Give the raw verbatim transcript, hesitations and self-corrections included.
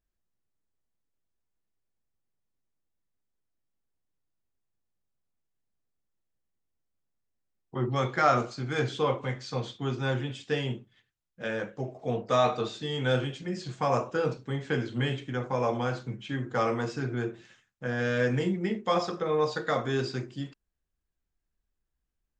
Oi, Ivan, cara, você vê só como é que são as coisas, né? A gente tem é, pouco contato, assim, né? A gente nem se fala tanto, pô, infelizmente, queria falar mais contigo, cara, mas você vê, é, nem, nem passa pela nossa cabeça aqui